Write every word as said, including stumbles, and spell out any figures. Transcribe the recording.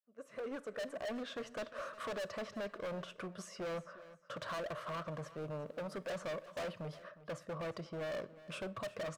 Du bist ja hier so ganz eingeschüchtert vor der Technik und du bist hier total erfahren. Deswegen umso besser freue ich mich, dass wir heute hier einen schönen Podcast